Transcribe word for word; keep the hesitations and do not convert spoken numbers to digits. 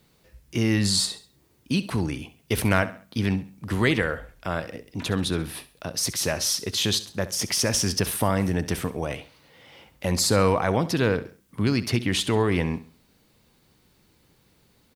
is equally, if not even greater, uh, in terms of uh, success. It's just that success is defined in a different way. And so I wanted to really take your story and